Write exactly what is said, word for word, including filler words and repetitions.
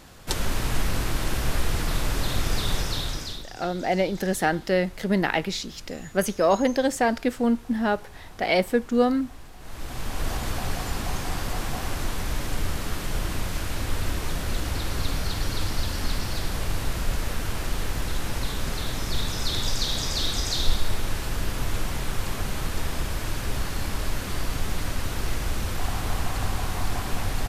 Eine interessante Kriminalgeschichte. Was ich auch interessant gefunden habe, der Eiffelturm.